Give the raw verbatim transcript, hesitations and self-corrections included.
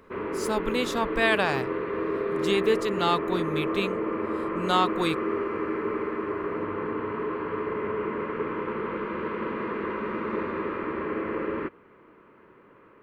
सभनें शा भैड़ा ऐ जेह्दे च ना कोई मीटिंग, ना कोई